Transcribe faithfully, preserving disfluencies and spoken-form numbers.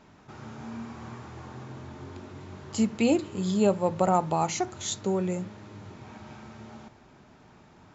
теперь ева барабашек что ли